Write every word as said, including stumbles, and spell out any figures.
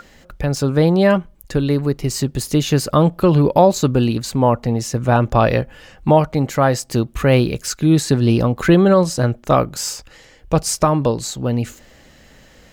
Pennsylvania, to live with his superstitious uncle who also believes Martin is a vampire. Martin tries to prey exclusively on criminals and thugs, but stumbles when he